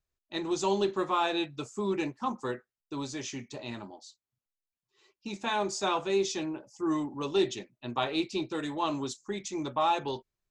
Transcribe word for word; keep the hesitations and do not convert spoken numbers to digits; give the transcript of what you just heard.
and was only provided the food and comfort that was issued to animals. He found salvation through religion, and by eighteen thirty-one was preaching the Bible